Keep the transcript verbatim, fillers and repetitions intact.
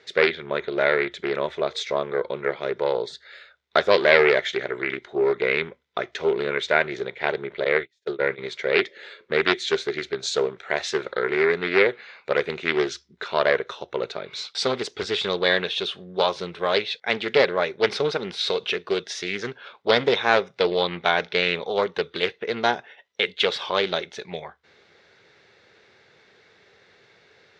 expecting Michael Lowry to be an awful lot stronger under high balls. I thought Lowry actually had a really poor game. I totally understand he's an academy player, he's still learning his trade. Maybe it's just that he's been so impressive earlier in the year, but I think he was caught out a couple of times. Some of his positional awareness just wasn't right, and you're dead right. When someone's having such a good season, when they have the one bad game or the blip in that, it just highlights it more.